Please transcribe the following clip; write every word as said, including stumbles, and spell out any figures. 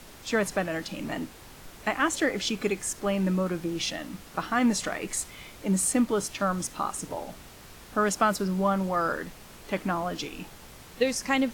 Sure, it's about entertainment. I asked her if she could explain the motivation behind the strikes in the simplest terms possible. Her response was one word: technology. There's kind of